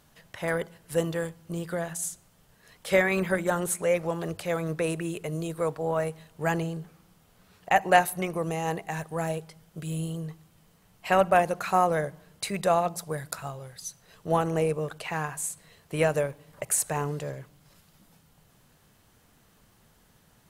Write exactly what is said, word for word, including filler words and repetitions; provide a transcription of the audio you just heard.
Parrot, vendor, negress, carrying her young slave woman, carrying baby and Negro boy, running. At left, Negro man, at right, being. Held by the collar, two dogs wear collars, one labeled Cass, the other expounder.